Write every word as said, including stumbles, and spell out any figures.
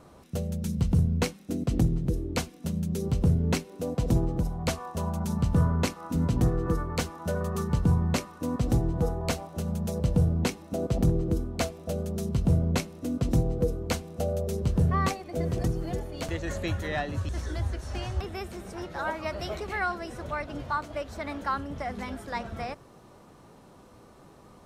Reality. This is Miss sixteen. This is Sweet Aria. Thank you for always supporting Pop Fiction and coming to events like this.